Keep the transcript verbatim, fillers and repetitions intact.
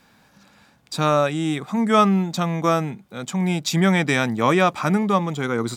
자, 이 황교안 장관 총리 지명에 대한 여야 반응도 한번 저희가 여기서